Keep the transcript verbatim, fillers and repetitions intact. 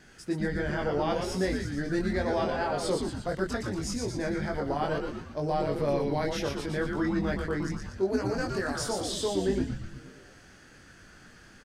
then you're going to have a lot of snakes. You're, then you got a lot of owls. So by protecting these seals, now you have a lot of a lot of uh, white sharks, and they're breeding like crazy. But when I went up there, I saw so many